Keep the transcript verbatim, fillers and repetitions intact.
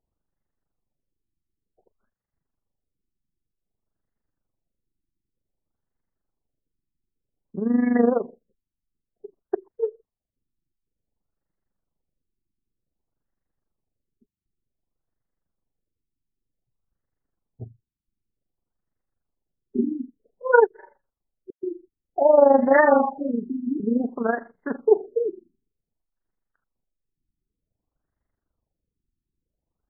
É, não, assim, isso, né?